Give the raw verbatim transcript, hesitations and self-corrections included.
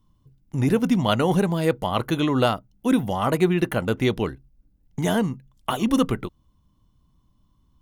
നിരവധി മനോഹരമായ പാർക്കുകളുള്ള ഒരു വാടക വീട് കണ്ടെത്തിയപ്പോൾ ഞാൻ അത്ഭുതപ്പെട്ടു.